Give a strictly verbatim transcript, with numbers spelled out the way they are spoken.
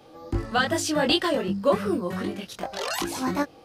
私は理科よりごふん遅れてきた。わた